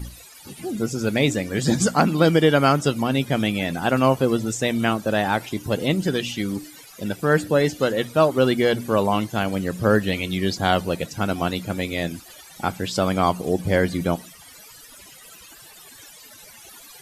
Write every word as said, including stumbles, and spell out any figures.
This is amazing. There's just unlimited amounts of money coming in. I don't know if it was the same amount that I actually put into the shoe in the first place, but it felt really good for a long time when you're purging and you just have like a ton of money coming in after selling off old pairs you don't